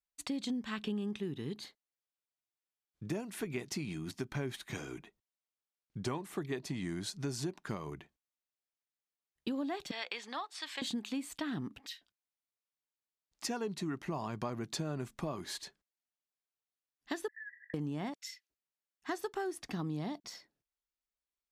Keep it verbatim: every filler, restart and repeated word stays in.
Postage and packing included? Don't forget to use the postcode. Don't forget to use the zip code. Your letter is not sufficiently stamped. Tell him to reply by return of post. Has the post been yet? Has the post come yet?